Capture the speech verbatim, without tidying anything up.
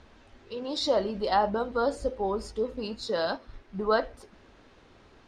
Initially, the album was supposed to feature duets.